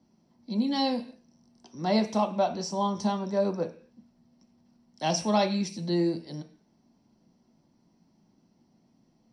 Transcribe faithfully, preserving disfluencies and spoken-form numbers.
And you know, may have talked about this a long time ago, but that's what I used to do in